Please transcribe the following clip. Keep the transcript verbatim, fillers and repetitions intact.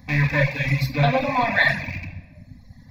A little more red.